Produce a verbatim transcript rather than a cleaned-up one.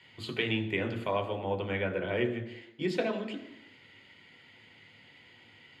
Super Nintendo e falavam mal do Mega Drive. E isso era muito